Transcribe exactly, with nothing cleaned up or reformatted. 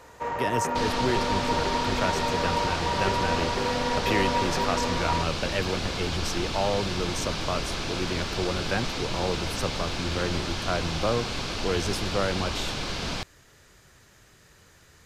Again, it's, it's weird to contrast it to Downton Abbey. Downton Abbey, a period piece, costume drama, but everyone had agency. All the little subplots were leading up to one event, where all of the subplots were very neatly tied in a bow, whereas this was very much